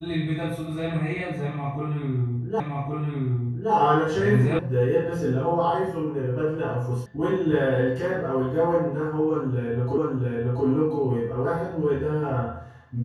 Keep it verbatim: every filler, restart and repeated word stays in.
البدل سودا زي ما هي، زي ما كل زي ما كل لا انا يعني شايف زي واحد يلبس اللي هو عايزه من البدله او فستان، والكاب او الجون ده هو اللي كلكم يبقى واحد، وده